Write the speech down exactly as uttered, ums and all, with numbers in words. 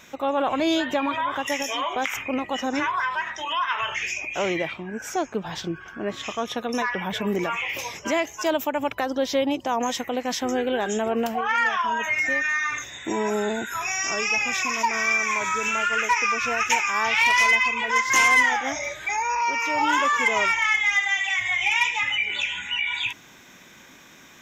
সকালবেলা অনেক জামা কাপড় কাছাকাছি, বাস কোনো কথা নেই। ওই দেখো দেখছো একটু ভাষণ, মানে সকাল সকাল না একটু ভাষণ দিলাম। যাই চলো ফটাফট কাজগুলো সেরে নিই। তো আমার সকালে কাজ সব হয়ে গেলো, রান্নাবান্না হয়ে গেলো। এখন হচ্ছে ওই দেখো সোনামা মজ্জম্মা করলে একটু বসে আছে। আর সকাল এখন বাজে সাড়ে নয়টা, প্রচণ্ড খিদে।